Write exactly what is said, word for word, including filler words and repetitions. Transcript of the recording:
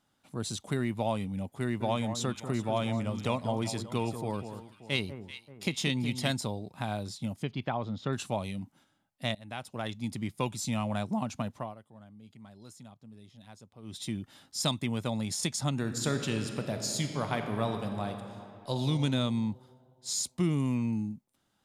versus query volume. You know, query volume, search query volume, you know, don't always just go for, hey, kitchen utensil has, you know, fifty thousand search volume. And that's what I need to be focusing on when I launch my product or when I'm making my listing optimization, as opposed to something with only six hundred searches, but that's super hyper relevant, like aluminum spoon